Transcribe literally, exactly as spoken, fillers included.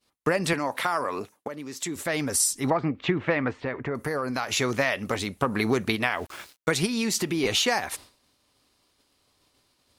Brendan O'Carroll, when he was too famous, he wasn't too famous to, to appear in that show then, but he probably would be now. But he used to be a chef.